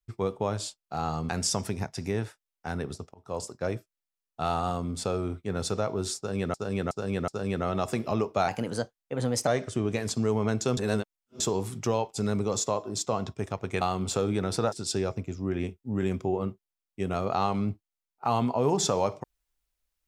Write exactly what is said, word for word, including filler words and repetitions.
work-wise, um, and something had to give, and it was the podcast that gave. Um, so you know, so that was the, you know, the, you know, the, you know, the, you know, and I think I look back, and it was a it was a mistake because we were getting some real momentum, and then it sort of dropped, and then we got start starting to pick up again. Um, so you know, so that's to see, I think is really really important. You know, um, um, I also I.